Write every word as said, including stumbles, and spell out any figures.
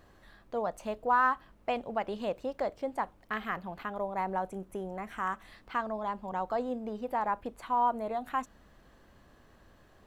ตรวจเช็คว่าเป็นอุบัติเหตุที่เกิดขึ้นจากอาหารของทางโรงแรมเราจริงๆนะคะทางโรงแรมของเราก็ยินดีที่จะรับผิดชอบในเรื่องค่า